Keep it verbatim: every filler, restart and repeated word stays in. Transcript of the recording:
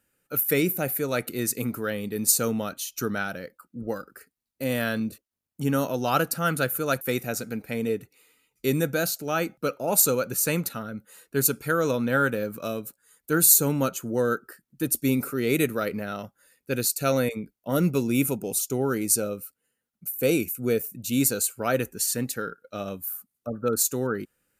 faith, I feel like, is ingrained in so much dramatic work. And, you know, a lot of times I feel like faith hasn't been painted in the best light, but also at the same time, there's a parallel narrative of there's so much work that's being created right now that is telling unbelievable stories of faith with Jesus right at the center of, of those stories.